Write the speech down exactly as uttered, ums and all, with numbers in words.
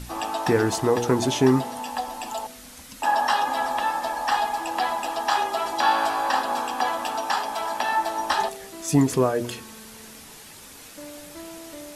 There is no transition. Seems like